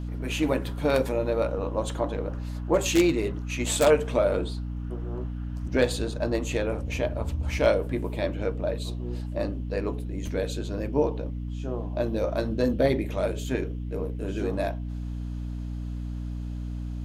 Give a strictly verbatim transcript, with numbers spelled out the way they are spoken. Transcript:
but she went to Perth and I never lost contact with her. What she did, she sewed clothes, mm-hmm. dresses, and then she had a, sh- a show. People came to her place, mm-hmm. and they looked at these dresses and they bought them. Sure. And they were, and then baby clothes too. They were, they were sure. doing that.